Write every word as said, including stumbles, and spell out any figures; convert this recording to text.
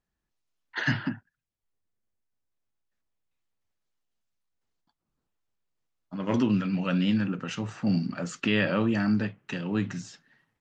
انا برضو من المغنيين اللي بشوفهم اذكياء قوي. عندك ويجز،